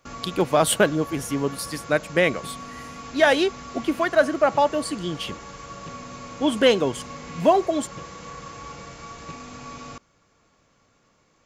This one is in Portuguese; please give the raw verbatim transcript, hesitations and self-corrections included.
o que, que eu faço na linha ofensiva dos Cincinnati Bengals? E aí, o que foi trazido para a pauta é o seguinte: os Bengals vão construir